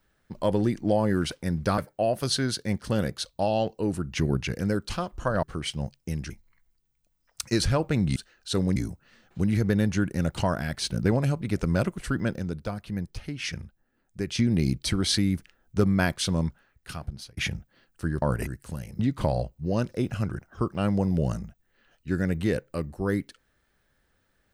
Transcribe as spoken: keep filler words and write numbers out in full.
of elite lawyers and dive offices and clinics all over Georgia, and their top priority personal injury is helping you. So when you when you have been injured in a car accident, they want to help you get the medical treatment and the documentation that you need to receive the maximum compensation for your injury claim. You call one eight hundred hurt nine one one. You're going to get a great